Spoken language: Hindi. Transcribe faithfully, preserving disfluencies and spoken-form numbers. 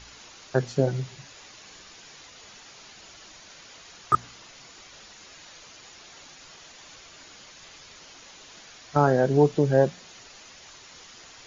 अच्छा। हाँ यार वो तो है।